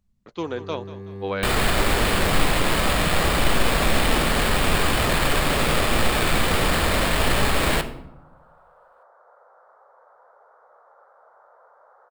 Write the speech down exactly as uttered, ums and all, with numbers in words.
Turno então? Ou é?